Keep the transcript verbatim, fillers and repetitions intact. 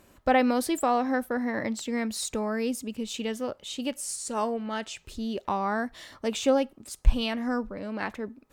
But I mostly follow her for her Instagram stories because she does, she gets so much P R. Like, she'll, like, pan her room after